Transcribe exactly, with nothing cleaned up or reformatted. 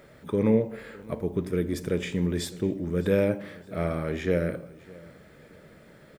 výkonu a pokud v registračním listu uvede, že